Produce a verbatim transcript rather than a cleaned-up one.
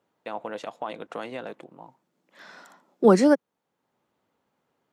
或者想换一个专业来读吗？我这个